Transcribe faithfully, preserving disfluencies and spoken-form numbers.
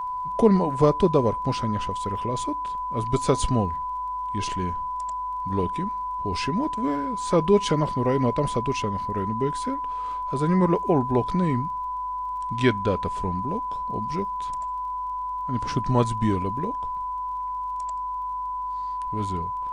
ואותו דבר, כמו שאני עכשיו צריך לעשות, אז בצד שמאל יש לי בלוקים, פה שמות ושדות שאנחנו ראינו, אותם שדות שאנחנו ראינו באקסל. אז אני אומר לו all block name, get data from block, object. אני פשוט מצביע לבלוק. וזהו.